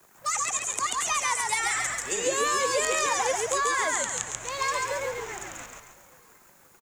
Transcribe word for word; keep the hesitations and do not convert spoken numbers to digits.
Yeah, yeah, it's fun!